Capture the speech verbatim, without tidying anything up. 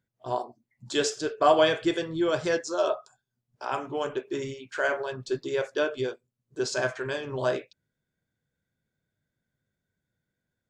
Um, just by way of giving you a heads up, I'm going to be traveling to D F W this afternoon late.